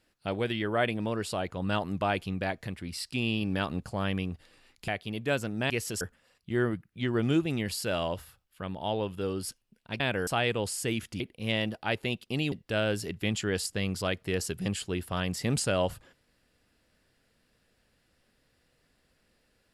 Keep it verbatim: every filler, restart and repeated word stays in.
Uh, whether you're riding a motorcycle, mountain biking, backcountry skiing, mountain climbing, kayaking, it doesn't matter. You're, you're removing yourself from all of those matter societal safety. And I think anyone that does adventurous things like this eventually finds himself